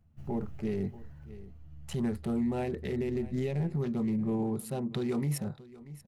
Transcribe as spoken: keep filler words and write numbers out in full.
porque si no estoy mal, él el viernes o el domingo santo dio misa.